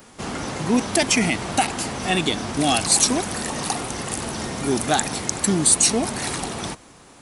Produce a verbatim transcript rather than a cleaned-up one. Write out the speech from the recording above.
Good, touch your hand, back, and again, one stroke, go back, two stroke,